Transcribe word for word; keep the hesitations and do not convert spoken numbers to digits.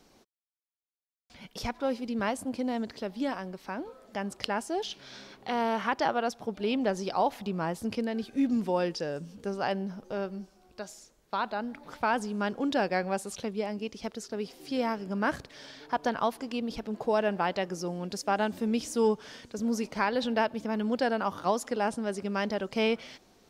Ich habe, glaube ich, wie die meisten Kinder mit Klavier angefangen, ganz klassisch, äh, hatte aber das Problem, dass ich auch für die meisten Kinder nicht üben wollte. Das ist ein, ähm, das war dann quasi mein Untergang, was das Klavier angeht. Ich habe das, glaube ich, vier Jahre gemacht, habe dann aufgegeben, ich habe im Chor dann weitergesungen und das war dann für mich so das Musikalische und da hat mich meine Mutter dann auch rausgelassen, weil sie gemeint hat, okay,